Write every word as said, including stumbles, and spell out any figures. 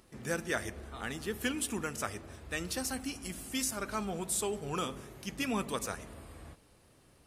विद्यार्थी आहेत आणि जे फिल्म स्टुडंट्स आहेत त्यांच्यासाठी इफ्फी सारखा महोत्सव होणं किती महत्वाचं आहे?